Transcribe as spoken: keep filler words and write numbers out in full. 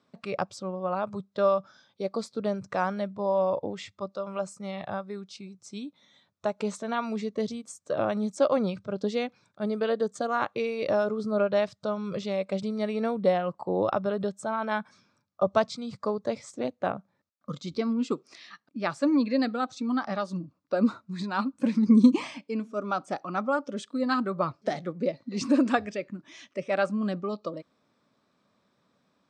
taky absolvovala, buď to jako studentka, nebo už potom vlastně vyučující, tak jestli nám můžete říct něco o nich, protože oni byli docela i různorodé v tom, že každý měl jinou délku a byli docela na opačných koutech světa. Určitě můžu. Já jsem nikdy nebyla přímo na Erasmu. To je možná první informace. Ona byla trošku jiná doba v té době, když to tak řeknu. Těch Erasmů nebylo tolik.